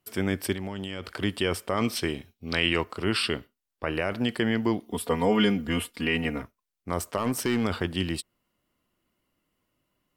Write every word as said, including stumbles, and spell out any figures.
торжественной церемонии открытия станции на ее крыше полярниками был установлен бюст Ленина. На станции находились